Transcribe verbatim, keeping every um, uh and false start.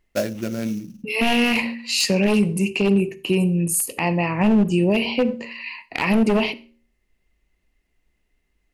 بتاعت زمان دي. ياه، الشرايط دي كانت كنز. انا عندي واحد عندي واحد